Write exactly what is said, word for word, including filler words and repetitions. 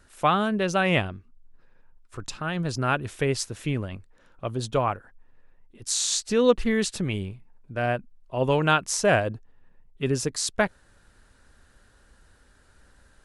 Fond as I am, for time has not effaced the feeling of his daughter, it still appears to me that, although not said, it is expected